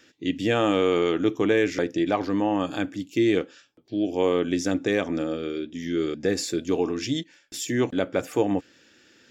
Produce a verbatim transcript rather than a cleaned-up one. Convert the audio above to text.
eh bien, euh, le collège a été largement impliqué pour euh, les internes euh, du euh, D E S d'urologie sur la plateforme.